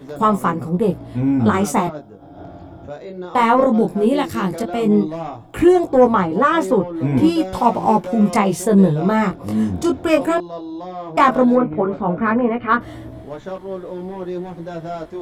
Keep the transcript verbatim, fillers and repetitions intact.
ความฝันของเด็กหลายแสนแล้วระบบนี้แหละค่ะจะเป็นเครื่องตัวใหม่ล่าสุดที่ทปอ.ภูมิใจเสนอมากจุดเปลี่ยนครับการประมวลผลสองครั้งนี้นะคะ